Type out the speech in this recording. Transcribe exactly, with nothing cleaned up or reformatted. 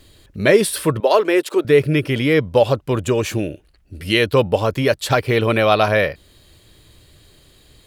میں اس فٹ بال میچ کو دیکھنے کے لیے بہت پرجوش ہوں! یہ تو بہت ہی اچھا کھیل ہونے والا ہے۔